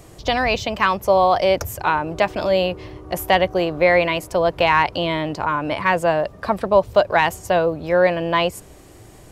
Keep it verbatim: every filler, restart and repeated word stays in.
Generation console, it's um, definitely aesthetically very nice to look at, and um, it has a comfortable footrest, so you're in a nice